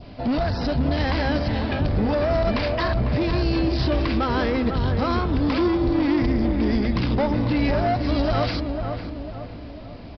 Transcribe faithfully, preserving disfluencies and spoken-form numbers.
Blessedness, what a peace of mind. I'm leaning on the earth.